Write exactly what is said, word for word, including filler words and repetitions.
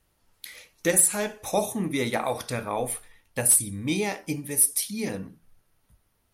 Deshalb pochen wir ja auch darauf, dass Sie mehr investieren.